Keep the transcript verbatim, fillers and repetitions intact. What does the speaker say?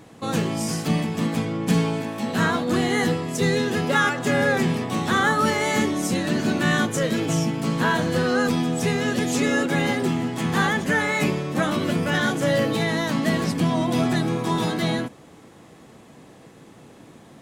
I went to the doctor, I went to the mountains, I looked to the children, I drank from the fountain, yeah, there's more than one answer.